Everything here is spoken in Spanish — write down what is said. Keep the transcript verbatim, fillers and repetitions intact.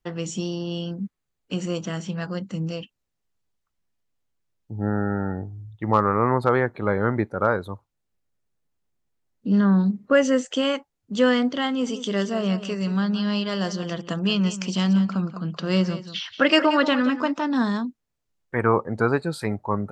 Tal vez sí es ella, sí me hago entender. Mm, y Manuela no sabía que la iba a invitar a eso. No, pues es que yo de entrada ni siquiera sabía que ese man iba a ir a la Solar también, es que ya nunca me contó eso. Porque como ya no me cuenta nada, Pero entonces ellos se